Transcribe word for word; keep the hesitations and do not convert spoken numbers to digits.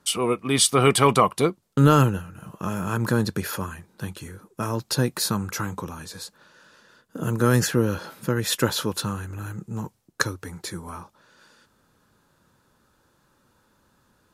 Or at least the hotel doctor? No, no, no. I, I'm going to be fine, thank you. I'll take some tranquilizers. I'm going through a very stressful time and I'm not coping too well.